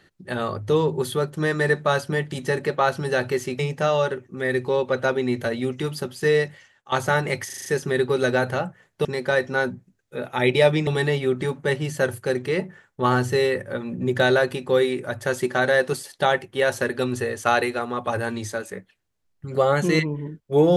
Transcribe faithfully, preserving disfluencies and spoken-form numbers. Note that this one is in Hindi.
अ, तो उस वक्त में मेरे पास में टीचर के पास में जाके सीख नहीं था, और मेरे को पता भी नहीं था। यूट्यूब सबसे आसान एक्सेस मेरे को लगा था, तो अपने का इतना आइडिया भी नहीं, तो मैंने यूट्यूब पे ही सर्फ करके वहां से अ, निकाला कि कोई अच्छा सिखा रहा है, तो स्टार्ट किया सरगम से, सारे गामा पाधा निसा से। वहां हम्म से हम्म हम्म। वो